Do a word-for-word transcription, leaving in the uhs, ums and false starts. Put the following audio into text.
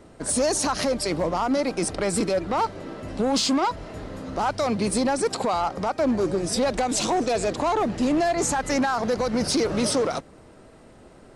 ზე სახელმწიფო ამერიკის პრეზიდენტმა ბუშმა ბატონ ბიძინაზე თქვა, ბატონ ზვიად გამსახურდიაზე თქვა, რომ დინარის საწინააღმდეგოდ მისურა.